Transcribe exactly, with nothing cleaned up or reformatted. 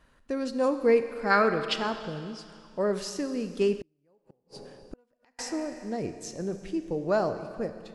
There was no great crowd of chaplains or of silly gaping yokels, but of excellent knights and of people well equipped.